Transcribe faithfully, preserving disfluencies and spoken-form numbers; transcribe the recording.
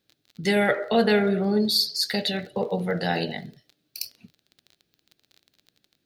There are other ruins scattered all over the island.